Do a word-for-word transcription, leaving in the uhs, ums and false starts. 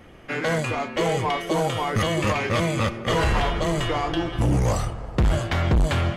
Essa toma, toma, toma, toma, toma, toma,